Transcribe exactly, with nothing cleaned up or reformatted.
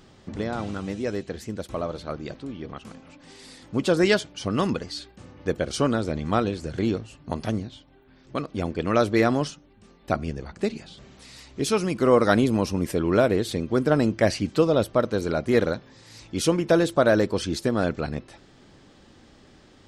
Emplea una media de trescientas palabras al día, tú y yo más o menos. Muchas de ellas son nombres de personas, de animales, de ríos, montañas. Bueno, y aunque no las veamos, también de bacterias. Esos microorganismos unicelulares se encuentran en casi todas las partes de la Tierra y son vitales para el ecosistema del planeta.